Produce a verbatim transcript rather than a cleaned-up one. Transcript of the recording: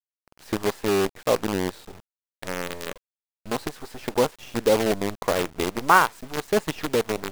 se você sobe nisso, é, não sei se você chegou a assistir Devilman Crybaby, mas se você assistiu Devilman